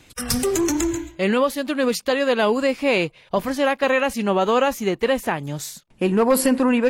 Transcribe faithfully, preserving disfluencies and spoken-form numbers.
El nuevo Centro Universitario de la U D G ofrecerá carreras innovadoras y de tres años. El nuevo Centro Universitario